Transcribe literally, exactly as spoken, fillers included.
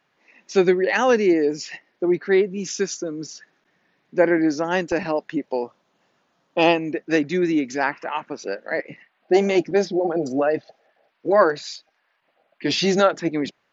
So the reality is that we create these systems that are designed to help people, and they do the exact opposite, right? They make this woman's life worse because she's not taking responsibility.